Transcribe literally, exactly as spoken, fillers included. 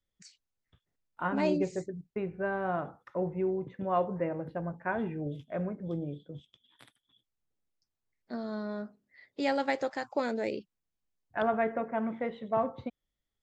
Amiga, você Mas precisa ouvir o último álbum dela, chama Caju. É muito bonito. ah, e ela vai tocar quando aí? Ela vai tocar no Festival Tim.